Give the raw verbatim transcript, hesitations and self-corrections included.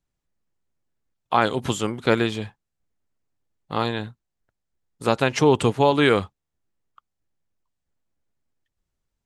Aynen, upuzun bir kaleci. Aynen. Zaten çoğu topu alıyor.